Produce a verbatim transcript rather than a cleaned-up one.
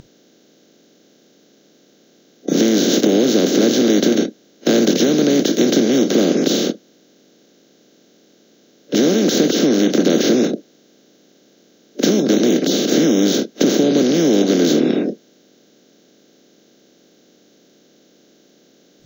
These spores are flagellated and germinate into new plants. During sexual reproduction, two gametes fuse to form a new organism.